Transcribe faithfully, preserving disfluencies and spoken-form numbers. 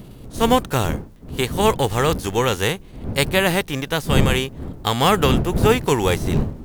চমৎকাৰ! শেষৰ অভাৰত যুৱৰাজে একেৰাহে তিনিটা ছয় মাৰি আমাৰ দলটোক জয়ী কৰোৱাইছিল।